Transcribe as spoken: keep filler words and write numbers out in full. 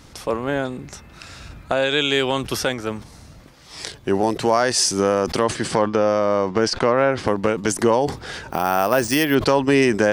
For me, and I really want to thank them. You won twice the trophy for the best scorer, for best goal. Uh, last year you told me that